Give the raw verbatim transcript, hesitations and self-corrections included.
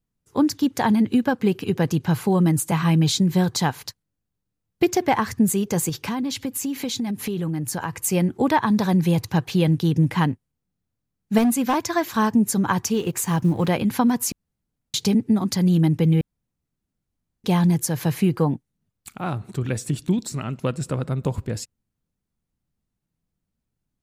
und gibt einen Überblick über die Performance der heimischen Wirtschaft. Bitte beachten Sie, dass ich keine spezifischen Empfehlungen zu Aktien oder anderen Wertpapieren geben kann. Wenn Sie weitere Fragen zum A T X haben oder Informationen zu bestimmten Unternehmen benötigen, gerne zur Verfügung. Ah, du lässt dich duzen, antwortest aber dann doch per Sie.